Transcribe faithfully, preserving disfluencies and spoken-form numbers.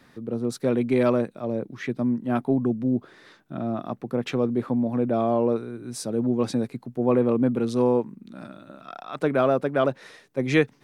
brazilské ligy, ale, ale už je tam nějakou dobu a pokračovat bychom mohli dál. Salibu vlastně taky kupovali velmi brzo a tak dále a tak dále. Takže